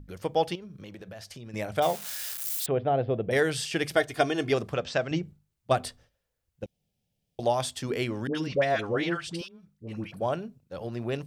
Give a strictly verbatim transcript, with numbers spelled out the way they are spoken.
good football team, maybe the best team in the N F L. So it's not as though the Bears should expect to come in and be able to put up seventy, but the loss to a really bad Raiders team in week one, the only win